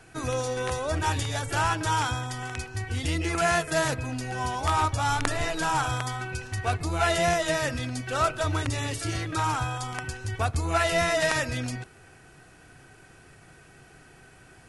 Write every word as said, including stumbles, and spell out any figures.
Nalia sana ili niweze kumuoa Pamela, kwa kuwa yeye ni mtoto mwenye heshima, kwa kuwa yeye ni